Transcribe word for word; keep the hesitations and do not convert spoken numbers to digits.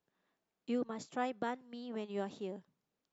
you must try Banh Mi when you are here